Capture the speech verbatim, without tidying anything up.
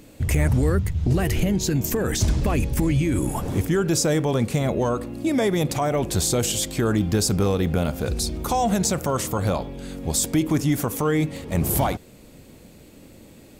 Can't work? Let Henson First fight for you. If you're disabled and can't work, you may be entitled to Social Security disability benefits. Call Henson First for help. We'll speak with you for free and fight.